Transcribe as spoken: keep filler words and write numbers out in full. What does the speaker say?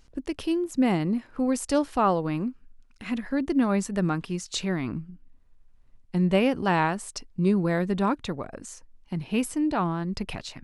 But the king's men, who were still following, had heard the noise of the monkeys cheering, and they at last knew where the doctor was, and hastened on to catch him.